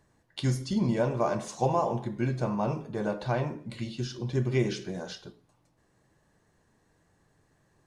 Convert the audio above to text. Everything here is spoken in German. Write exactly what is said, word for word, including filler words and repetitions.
Giustinian war ein frommer und gebildeter Mann, der Latein, Griechisch und Hebräisch beherrschte.